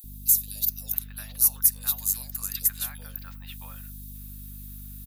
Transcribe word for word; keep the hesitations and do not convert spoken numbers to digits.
Ist vielleicht auch, vielleicht auch genauso zu euch gesagt, dass sie das nicht wollen.